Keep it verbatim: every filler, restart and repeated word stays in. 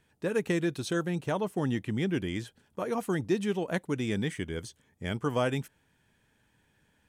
dedicated to serving California communities by offering digital equity initiatives and providing